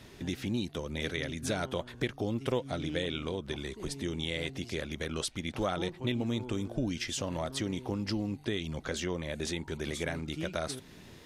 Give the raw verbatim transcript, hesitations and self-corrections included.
definito né realizzato. Per contro, a livello delle questioni etiche, a livello spirituale, nel momento in cui ci sono azioni congiunte, in occasione ad esempio delle grandi catastrofi